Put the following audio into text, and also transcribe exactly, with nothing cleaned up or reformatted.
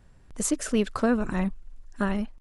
The six-leaved clover, I, I,